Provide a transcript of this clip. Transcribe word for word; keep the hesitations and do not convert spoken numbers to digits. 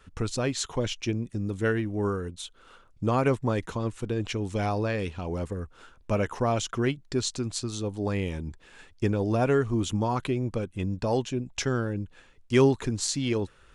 precise question in the very words, not of my confidential valet, however, but across great distances of land, in a letter whose mocking but indulgent turn ill concealed